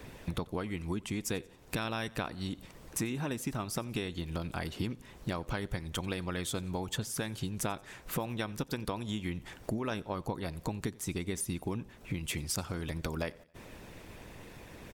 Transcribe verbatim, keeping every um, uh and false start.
獨委員會主席加拉格爾指克里斯坦森嘅言論危險，又批評總理莫里遜冇出聲譴責，放任執政黨議員鼓勵外國人攻擊自己嘅使館，完全失去領導力。